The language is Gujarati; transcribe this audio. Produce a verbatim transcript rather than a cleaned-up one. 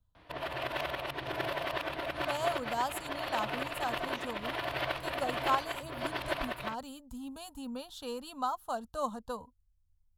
મેં ઉદાસીની લાગણી સાથે જોયું કે ગઈકાલે એ વૃદ્ધ ભિખારી ધીમે ધીમે શેરીમાં ફરતો હતો.